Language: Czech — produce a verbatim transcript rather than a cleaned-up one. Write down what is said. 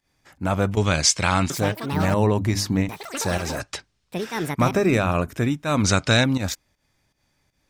na webové stránce neologismy tečka cé zet. Materiál, který tam za téměř